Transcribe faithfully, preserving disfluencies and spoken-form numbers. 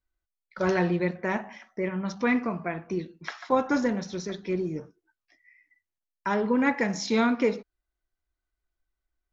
con la libertad, pero nos pueden compartir fotos de nuestro ser querido, alguna canción que